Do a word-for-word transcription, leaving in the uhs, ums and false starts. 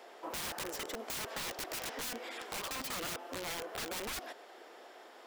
và chúng ta phải hơn không chỉ là nhà nước